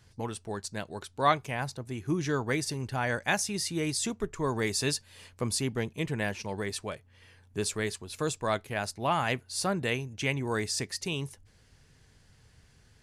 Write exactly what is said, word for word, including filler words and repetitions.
Motorsports Network's broadcast of the Hoosier Racing Tire S C C A Super Tour races from Sebring International Raceway. This race was first broadcast live Sunday, January sixteenth.